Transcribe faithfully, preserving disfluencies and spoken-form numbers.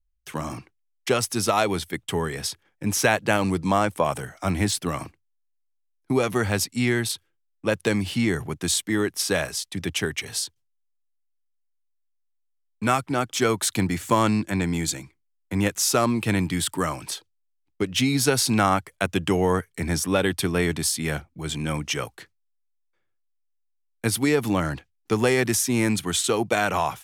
throne, just as I was victorious and sat down with my Father on his throne. Whoever has ears, let them hear what the Spirit says to the churches. Knock-knock jokes can be fun and amusing, and yet some can induce groans. But Jesus' knock at the door in his letter to Laodicea was no joke. As we have learned, the Laodiceans were so bad off